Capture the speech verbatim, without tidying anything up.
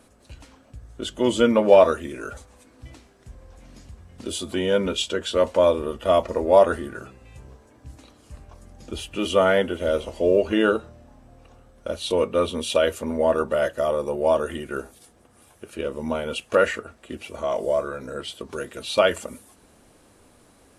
This goes in the water heater. This is the end that sticks up out of the top of the water heater. This is designed, it has a hole here. That's so it doesn't siphon water back out of the water heater. If you have a minus pressure, keeps the hot water in there. It's to break a siphon.